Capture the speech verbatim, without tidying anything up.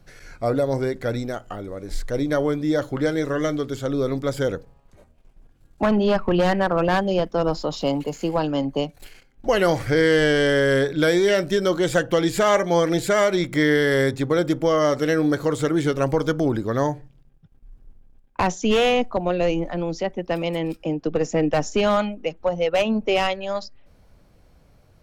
Hablamos de Karina Álvarez. Karina, buen día. Juliana y Rolando te saludan, un placer. Buen día, Juliana, Rolando y a todos los oyentes, igualmente. Bueno, eh, la idea entiendo que es actualizar, modernizar y que Chipoleti pueda tener un mejor servicio de transporte público, ¿no? Así es, como lo anunciaste también en, en tu presentación, después de veinte años